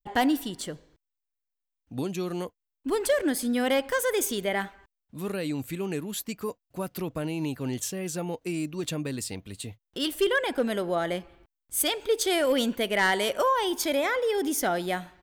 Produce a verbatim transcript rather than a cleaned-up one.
Panificio. Buongiorno. Buongiorno signore, cosa desidera? Vorrei un filone rustico, quattro panini con il sesamo e due ciambelle semplici. Il filone come lo vuole? Semplice o integrale, o ai cereali o di soia?